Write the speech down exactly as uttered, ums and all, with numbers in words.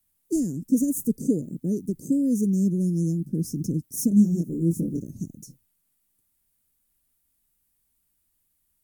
Yeah, because that's the core, right? The core is enabling a young person to somehow have a roof over their head.